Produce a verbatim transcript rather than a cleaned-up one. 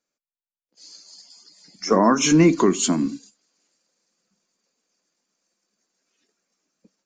George Nicholson